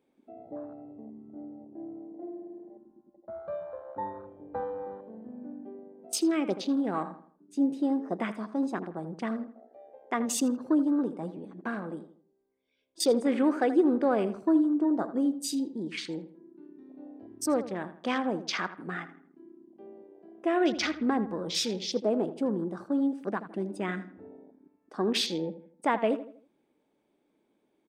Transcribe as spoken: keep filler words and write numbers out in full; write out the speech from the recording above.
亲爱的听友，今天和大家分享的文章《当心婚姻里的语言暴力》，选自《如何应对婚姻中的危机》一书，作者 Gary Chapman。Gary Chapman 博士是北美著名的婚姻辅导专家，同时在北